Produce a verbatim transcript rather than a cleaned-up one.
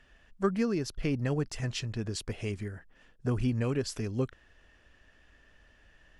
Virgilius paid no attention to this behavior, though he noticed they looked